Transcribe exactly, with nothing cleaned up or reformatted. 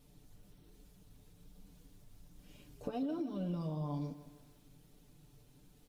Quello non l'ho